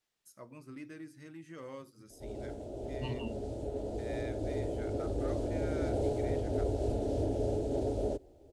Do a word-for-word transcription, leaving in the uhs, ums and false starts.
alguns líderes religiosos, assim, né? Porque, Uhum. é, veja, a própria Igreja Católica